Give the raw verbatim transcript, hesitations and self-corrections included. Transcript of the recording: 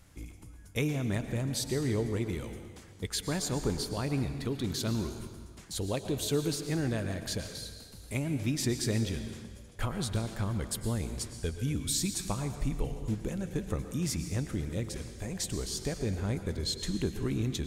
A M F M stereo radio, express open sliding and tilting sunroof, selective service internet access, and V six engine. Cars dot com explains the View seats five people who benefit from easy entry and exit thanks to a step-in height that is two to three inches